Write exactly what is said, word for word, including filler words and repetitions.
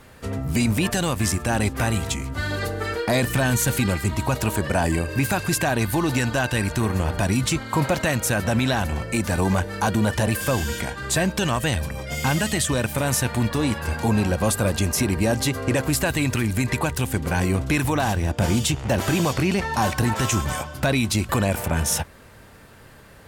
Vi invitano a visitare Parigi. Air France fino al ventiquattro febbraio vi fa acquistare volo di andata e ritorno a Parigi con partenza da Milano e da Roma ad una tariffa unica, centonove euro. Andate su airfrance punto it o nella vostra agenzia di viaggi ed acquistate entro il ventiquattro febbraio per volare a Parigi dal primo aprile al trenta giugno. Parigi con Air France.